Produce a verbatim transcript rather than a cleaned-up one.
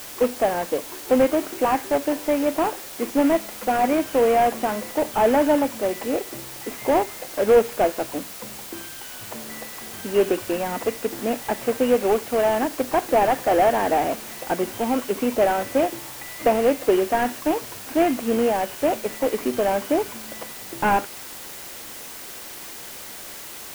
इस तरह से। तो मेरे को एक फ्लैट सरफेस चाहिए था जिसमें मैं सारे सोया चंक्स को अलग अलग करके इसको रोस्ट कर सकूं। ये देखिए यहाँ पे कितने अच्छे से ये रोस्ट हो रहा है ना, कितना प्यारा कलर आ रहा है। अब इसको हम इसी तरह से पहले तेज आंच पे फिर धीमी आंच पे इसको इसी तरह से आप